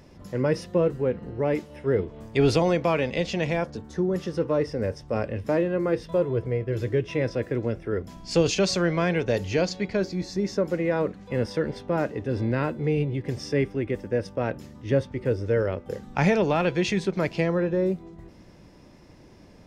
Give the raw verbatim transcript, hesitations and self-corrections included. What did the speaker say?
and my spud went right through. It was only about an inch and a half to two inches of ice in that spot, and if I didn't have my spud with me, there's a good chance I could have went through. So it's just a reminder that just because you see somebody out in a certain spot, it does not mean you can safely get to that spot just because they're out there. I had a lot of issues with my camera today.